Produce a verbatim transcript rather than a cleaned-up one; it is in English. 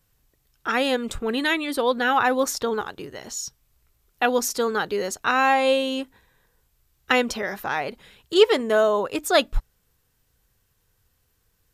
I am twenty-nine years old now. I will still not do this. I will still not do this. I, I am terrified. Even though it's like